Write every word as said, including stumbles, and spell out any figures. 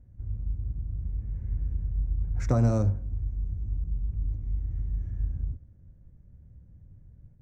Steiner,